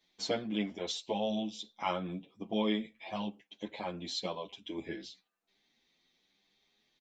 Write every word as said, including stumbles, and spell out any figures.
assembling their stalls, and the boy helped a candy seller to do his.